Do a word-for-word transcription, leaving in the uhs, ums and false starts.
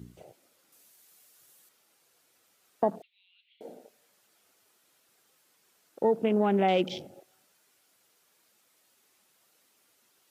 Up. Opening one leg.